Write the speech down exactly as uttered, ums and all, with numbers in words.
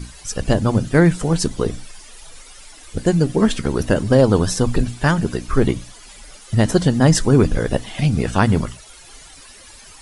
said Pet Moment very forcibly. But then the worst of it was that Layla was so confoundedly pretty, and had such a nice way with her that hang me if I knew it.